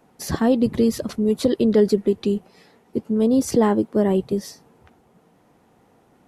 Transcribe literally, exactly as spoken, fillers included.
high degrees of mutual intelligibility with many Slavic varieties.